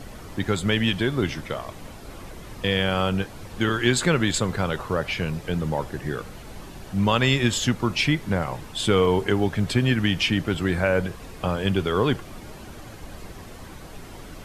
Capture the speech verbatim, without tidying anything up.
because maybe you did lose your job. And there is going to be some kind of correction in the market here. Money is super cheap now, so it will continue to be cheap as we head uh, into the early